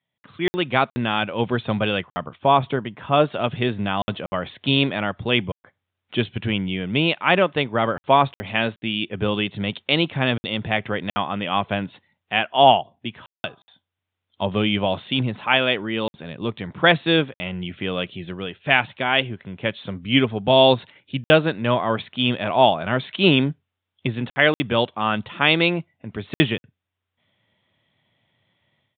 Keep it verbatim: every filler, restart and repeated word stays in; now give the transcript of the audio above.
clearly got the nod over somebody like Robert Foster because of his knowledge of our scheme and our playbook. Just between you and me, I don't think Robert Foster has the ability to make any kind of an impact right now on the offense at all, because although you've all seen his highlight reels and it looked impressive and you feel like he's a really fast guy who can catch some beautiful balls, he doesn't know our scheme at all. And our scheme is entirely built on timing and precision.